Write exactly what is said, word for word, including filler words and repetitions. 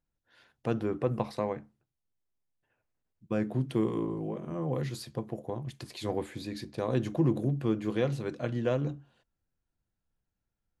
Pas de, pas de Barça, ouais. Bah écoute, euh, ouais, ouais, je sais pas pourquoi. Peut-être qu'ils ont refusé, et cetera. Et du coup, le groupe euh, du Real, ça va être Al Hilal.